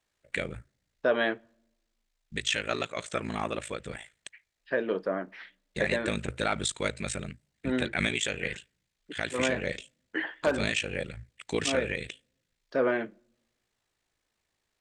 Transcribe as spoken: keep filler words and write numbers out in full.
مركبة تمام. بتشغل لك اكتر من عضلة في وقت واحد. حلو تمام. يعني انت لكن. وانت بتلعب سكوات مثلا، انت امم. الامامي شغال، خلفي تمام. شغال، حلو. قطنية شغالة، الكور تمام. شغال. تمام.